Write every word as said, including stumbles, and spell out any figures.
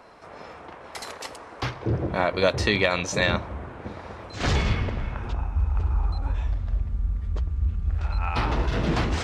Alright, we got two guns now.